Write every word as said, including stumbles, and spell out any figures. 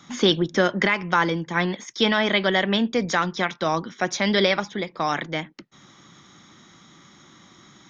In seguito Greg Valentine schienò irregolarmente Junkyard Dog facendo leva sulle corde.